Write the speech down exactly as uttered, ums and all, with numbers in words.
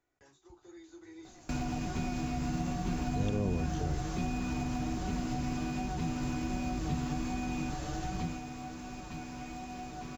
Здорово, Джек.